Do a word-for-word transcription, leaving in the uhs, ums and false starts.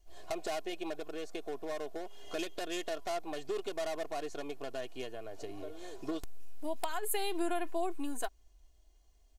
हम चाहते हैं कि मध्य प्रदेश के कोटवारों को कलेक्टर रेट अर्थात मजदूर के बराबर पारिश्रमिक प्रदान किया जाना चाहिए। भोपाल से ब्यूरो रिपोर्ट न्यूज़।